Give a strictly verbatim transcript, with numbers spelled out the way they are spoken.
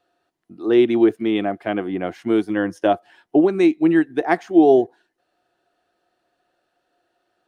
lady with me and I'm kind of, you know, schmoozing her and stuff. But when they, when you're the actual